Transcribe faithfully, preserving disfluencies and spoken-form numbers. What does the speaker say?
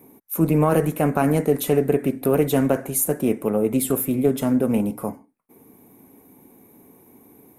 Fu dimora di campagna del celebre pittore Gian Battista Tiepolo e di suo figlio Gian Domenico.